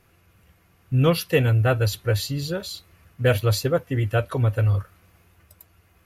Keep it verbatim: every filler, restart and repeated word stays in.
No es tenen dades precises vers la seva activitat com a tenor.